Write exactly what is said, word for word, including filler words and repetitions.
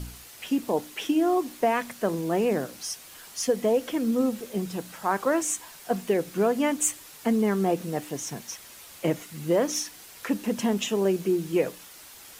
people peel back the layers so they can move into progress of their brilliance and their magnificence. If this could potentially be you,